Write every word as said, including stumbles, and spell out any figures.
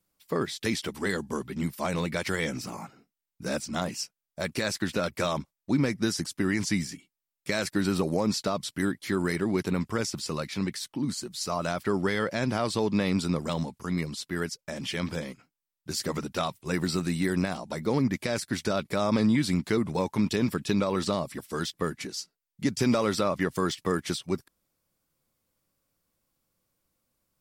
First taste of rare bourbon you finally got your hands on. That's nice. At Caskers dot com, we make this experience easy. Caskers is a one-stop spirit curator with an impressive selection of exclusive, sought-after, rare, and household names in the realm of premium spirits and champagne. Discover the top flavors of the year now by going to Caskers dot com and using code welcome ten for ten dollars off your first purchase. Get ten dollars off your first purchase with